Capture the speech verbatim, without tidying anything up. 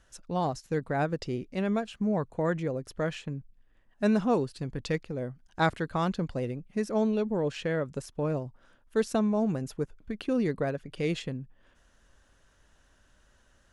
lost their gravity in a much more cordial expression, and the host, in particular, after contemplating his own liberal share of the spoil for some moments with peculiar gratification,